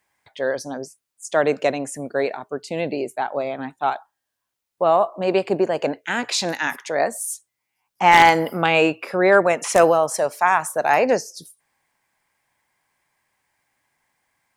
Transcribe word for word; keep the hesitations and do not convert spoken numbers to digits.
actors, and I was started getting some great opportunities that way. And I thought, well, maybe I could be like an action actress. And my career went so well so fast that I just